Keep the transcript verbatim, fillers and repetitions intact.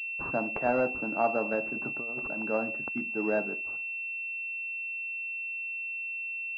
some carrots and other vegetables I'm going to feed the rabbits.